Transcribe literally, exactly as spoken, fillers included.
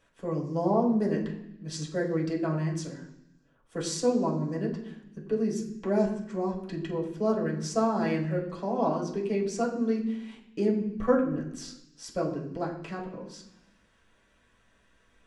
For a long minute, Missus Gregory did not answer. For so long a minute that Billy's breath dropped into a fluttering sigh, and her cause became suddenly impertinence, spelled in black capitals.